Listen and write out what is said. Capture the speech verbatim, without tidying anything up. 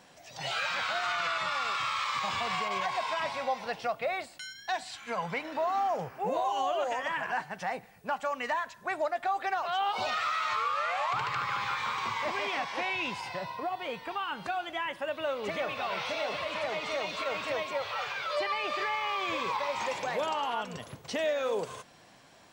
Oh, dear. And the price you want for the truck is a strobing ball. Whoa, look at that. That's hey. Not only that, we've won a coconut. Oh. Give me a piece. Robbie, come on, throw the dice for the Blues. Two. Here we go. Two, two, two, two, two, two. To me, three. One, two.